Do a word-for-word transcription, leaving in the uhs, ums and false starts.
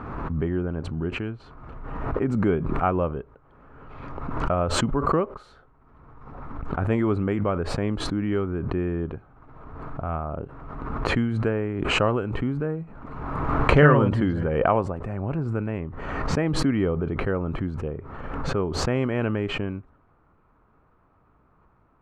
bigger than its britches. It's good. I love it. Uh, Super Crooks. I think it was made by the same studio that did uh, Tuesday, Charlotte and Tuesday? Carol and Tuesday. Tuesday. I was like, dang, what is the name? Same studio that did Carol and Tuesday. So same animation.